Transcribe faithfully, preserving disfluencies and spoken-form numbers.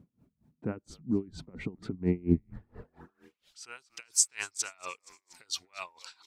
that's really special to me. So that, that stands out as well.